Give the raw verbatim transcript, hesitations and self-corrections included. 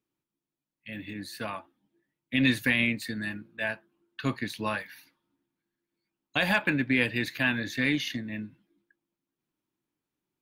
in his uh, in his veins, and then that took his life. I happened to be at his canonization, and